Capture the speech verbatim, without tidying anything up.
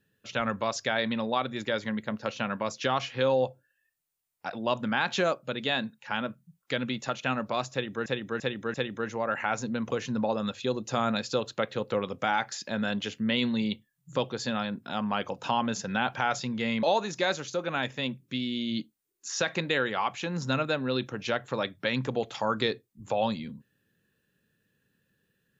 touchdown or bust guy. I mean, a lot of these guys are going to become touchdown or bust. Josh Hill, I love the matchup, but again, kind of going to be touchdown or bust. Teddy Bridge, Teddy Bridge, Teddy Bridge, Teddy Bridgewater hasn't been pushing the ball down the field a ton. I still expect he'll throw to the backs, and then just mainly focusing on, on Michael Thomas in that passing game. All these guys are still going to, I think, be secondary options. None of them really project for like bankable target volume.